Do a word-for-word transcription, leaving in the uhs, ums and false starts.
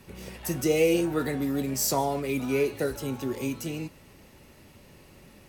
Today we're going to be reading Psalm eighty-eight, thirteen through eighteen.